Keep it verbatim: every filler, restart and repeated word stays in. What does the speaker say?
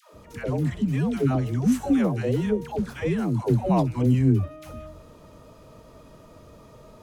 talent culinaire de Marino font merveille pour créer un cocon harmonieux.